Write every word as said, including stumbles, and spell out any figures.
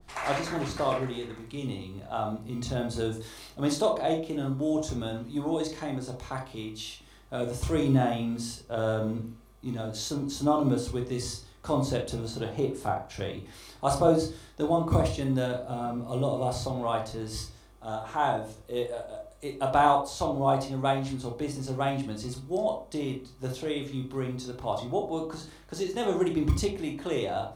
I just want to start really at the beginning um, in terms of, I mean, Stock Aitken and Waterman, you always came as a package, uh, the three names, um, you know, syn- synonymous with this concept of a sort of hit factory. I suppose the one question that um, a lot of us songwriters uh, have it, uh, it, about songwriting arrangements or business arrangements is, what did the three of you bring to the party? What were, because it's never really been particularly clear